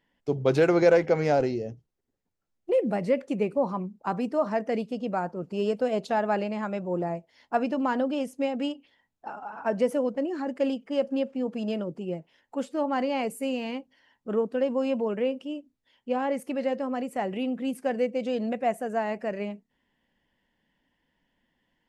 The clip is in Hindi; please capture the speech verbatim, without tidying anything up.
तो बजट वगैरह की कमी आ रही है? नहीं, बजट की देखो, हम अभी तो हर तरीके की बात होती है, ये तो एचआर वाले ने हमें बोला है। अभी तो मानोगे इसमें अभी जैसे होता नहीं, हर कलीग की अपनी अपनी ओपिनियन होती है। कुछ तो हमारे यहाँ ऐसे हैं रोतड़े, वो ये बोल रहे हैं कि यार इसकी बजाय तो हमारी सैलरी इंक्रीज कर देते, जो इनमें पैसा जाया कर रहे हैं।